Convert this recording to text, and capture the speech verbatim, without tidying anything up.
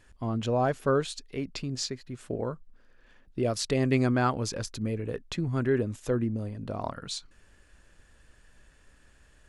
On July first, eighteen sixty-four, the outstanding amount was estimated at two hundred thirty million dollars.